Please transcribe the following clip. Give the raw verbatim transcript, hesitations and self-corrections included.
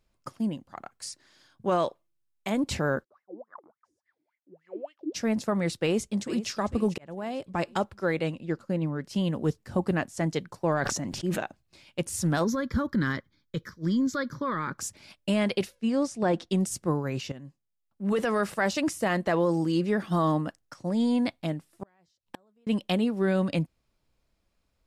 cleaning products. Well, enter transform your space into a tropical getaway by upgrading your cleaning routine with coconut scented Clorox Scentiva. It smells like coconut, it cleans like Clorox, and it feels like inspiration. With a refreshing scent that will leave your home clean and fresh, elevating any room in